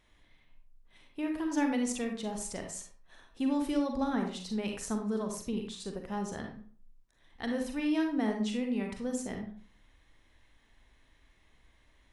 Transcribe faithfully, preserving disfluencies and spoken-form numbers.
Here comes our Minister of Justice. He will feel obliged to make some little speech to the cousin. And the three young men drew near to listen.